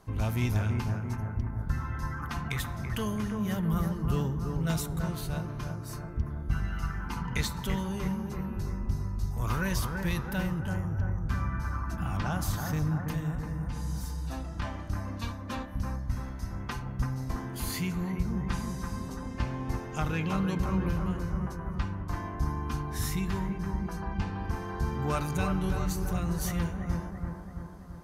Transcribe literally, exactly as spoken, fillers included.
la vida. Estoy amando las cosas, estoy respetando a las gentes. Sigo arreglando problemas, sigo guardando distancia.